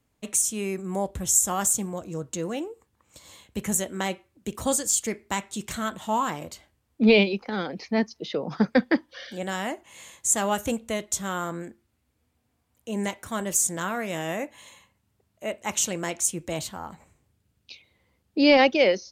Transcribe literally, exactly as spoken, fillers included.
makes you more precise in what you're doing because it make because it's stripped back, you can't hide. Yeah, you can't. That's for sure. You know, so I think that um, in that kind of scenario, it actually makes you better. Yeah, I guess.